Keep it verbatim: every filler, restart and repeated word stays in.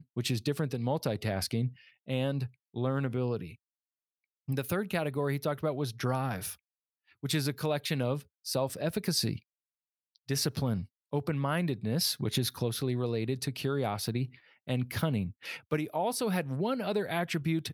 which is different than multitasking, and learnability. And the third category he talked about was drive, which is a collection of self-efficacy, discipline, open-mindedness, which is closely related to curiosity, and cunning. But he also had one other attribute